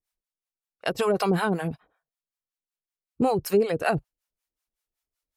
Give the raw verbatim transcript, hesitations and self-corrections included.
Jag tror att de är här nu. Motvilligt upp.